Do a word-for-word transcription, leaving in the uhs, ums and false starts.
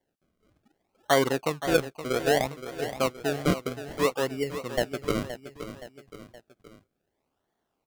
Aurrekontuek legean ez daukun funtzio horiek sendatzeko.